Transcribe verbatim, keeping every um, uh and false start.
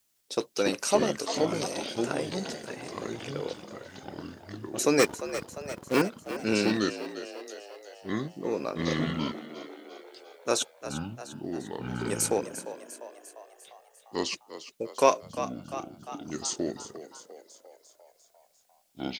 ちょっとね、カバーとかもね、大変っちゃ大変なんだけど。ま、そんねそんねそんねそんねそんねうん。どうなんだろう。たしかたしかたしかいや、そうねそうねそうねそうねそうね。たしか他かかかいや、そうね。